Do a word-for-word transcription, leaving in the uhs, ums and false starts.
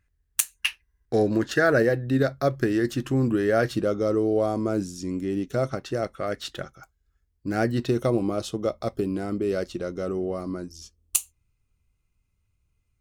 Omukyala yaddira apo ey'ekitundu eya kiragala ow'amazzi ng'eriko akati aka kitaka n'agiteeka mu maaso ga apo ennamba eya kiragala ow'amazzi.